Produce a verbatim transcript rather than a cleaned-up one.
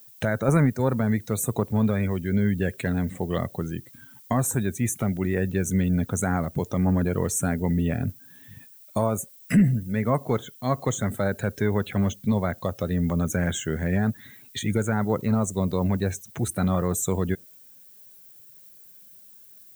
Tehát az, amit Orbán Viktor szokott mondani, hogy ő nőügyekkel nem foglalkozik, az, hogy az isztambuli egyezménynek az állapota ma Magyarországon milyen, az még akkor, akkor sem felthető, hogyha most Novák Katalin van az első helyen, és igazából én azt gondolom, hogy ez pusztán arról szól, hogy